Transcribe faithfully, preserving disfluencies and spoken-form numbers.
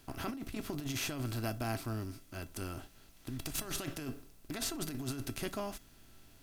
How many people did you shove into that back room at the the, the first like the I guess it was the was it the kickoff?